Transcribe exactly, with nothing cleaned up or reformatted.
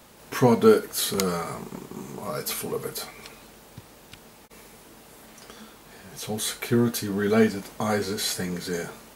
product, um, well, it's full of it. It's all security related I S I S things here.